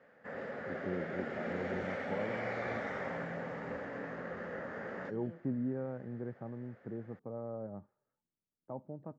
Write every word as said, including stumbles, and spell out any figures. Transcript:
Eu queria ingressar numa empresa para tal ponto